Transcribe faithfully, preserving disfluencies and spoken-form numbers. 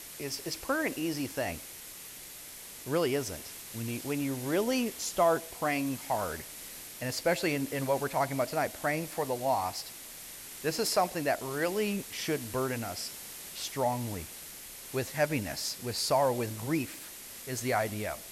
is, is prayer an easy thing? It really isn't. When you, when you really start praying hard, and especially in, in what we're talking about tonight, praying for the lost, this is something that really should burden us strongly, with heaviness, with sorrow, with grief is the idea.